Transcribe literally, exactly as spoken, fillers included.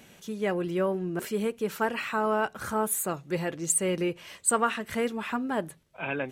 كيا، واليوم في هيك فرحة خاصة بهالرسالة. صباحك خير محمد. أهلا